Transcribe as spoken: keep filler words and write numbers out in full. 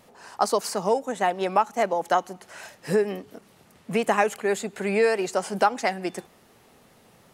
Alsof ze hoger zijn, meer macht hebben of dat het hun witte huidskleur superieur is, dat ze dankzij hun witte